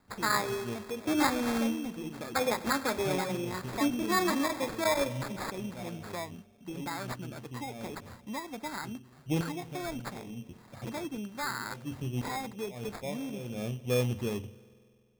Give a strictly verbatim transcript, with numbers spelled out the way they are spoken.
Tại thứ năm bây giờ nó phải điều là thứ năm là nó sẽ chơi the embarrassment of the court case rather than collecting. If anything that, uh, this is really good.